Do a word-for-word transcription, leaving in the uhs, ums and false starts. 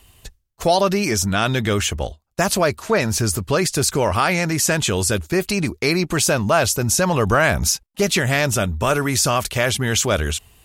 Quality is non-negotiable. That's why Quince is the place to score high-end essentials at fifty to eighty percent less than similar brands. Get your hands on buttery soft cashmere sweaters